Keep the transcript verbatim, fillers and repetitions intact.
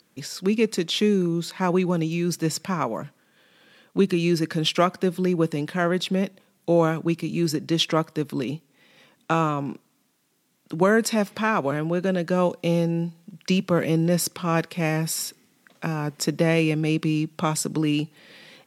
We get to choose how we want to use this power. We could use it constructively with encouragement, or we could use it destructively. Um, words have power, and we're going to go in deeper in this podcast uh, today and maybe possibly